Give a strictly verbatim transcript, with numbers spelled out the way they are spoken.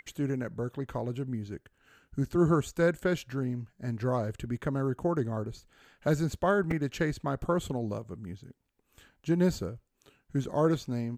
student at Berklee College of Music, who through her steadfast dream and drive to become a recording artist has inspired me to chase my personal love of music. Janissa, whose artist name